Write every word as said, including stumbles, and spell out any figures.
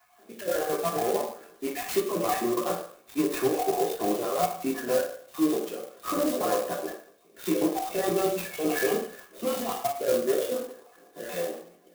하고 이 백십권 마시는 이 좋고 정자가 뒤틀에 흐르죠. 흐르지 말았다. 그리고 해변 주변 흐르지 않았다는데